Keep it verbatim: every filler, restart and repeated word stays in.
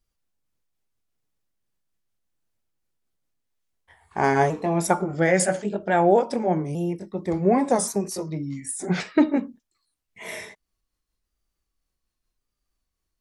Ah, então essa conversa fica para outro momento, que eu tenho muito assunto sobre isso.